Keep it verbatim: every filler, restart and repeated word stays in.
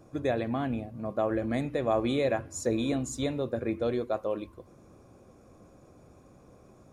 Al sur de Alemania, notablemente Baviera, seguían siendo territorio católico.